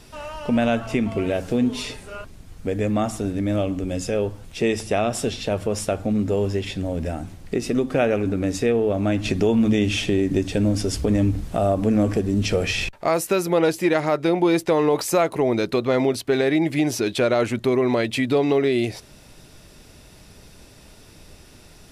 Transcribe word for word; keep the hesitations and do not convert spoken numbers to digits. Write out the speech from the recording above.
Cum era timpurile atunci, vedem astăzi din mila lui Dumnezeu ce este astăzi și ce a fost acum douăzeci și nouă de ani. Este lucrarea lui Dumnezeu, a Maicii Domnului și, de ce nu să spunem, a bunilor credincioși. Astăzi, Mănăstirea Hadâmbu este un loc sacru unde tot mai mulți pelerini vin să ceară ajutorul Maicii Domnului.